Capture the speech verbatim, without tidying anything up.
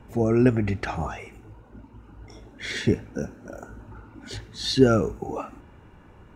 for a limited time. So...